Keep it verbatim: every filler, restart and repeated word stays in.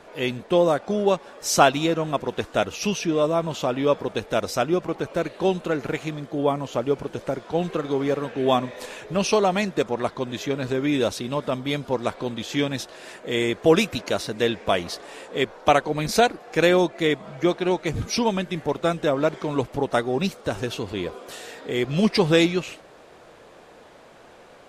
en toda Cuba salieron a protestar, su ciudadano salió a protestar, salió a protestar contra el régimen cubano, salió a protestar contra el gobierno cubano, no solamente por las condiciones de vida, sino también por las condiciones eh, políticas del país. Eh, para comenzar, creo que yo creo que es sumamente importante hablar con los protagonistas de esos días. Eh, muchos de ellos